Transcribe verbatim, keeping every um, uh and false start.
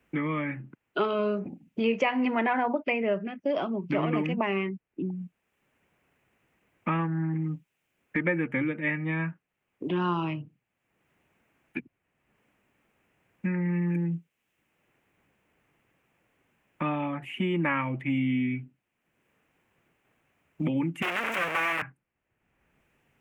Đúng rồi. Ờ, nhiều chân nhưng mà nó đâu bước đi được, nó cứ ở một chỗ Đúng, là cái đúng. bàn. Ừm. Ờm, thế bây giờ tới lượt em nha. Rồi. Ừm. Ờ, khi nào thì bốn chia hết cho ba?